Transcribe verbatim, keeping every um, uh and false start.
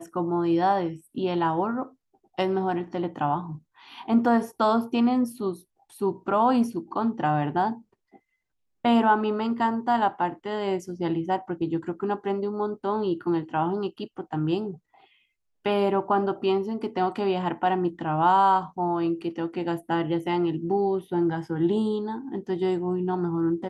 comodidades y el ahorro, es mejor el teletrabajo. Entonces, todos tienen sus, su pro y su contra, ¿verdad? Pero a mí me encanta la parte de socializar, porque yo creo que uno aprende un montón y con el trabajo en equipo también. Pero cuando pienso en que tengo que viajar para mi trabajo, en que tengo que gastar ya sea en el bus o en gasolina, entonces yo digo, uy, no, mejor un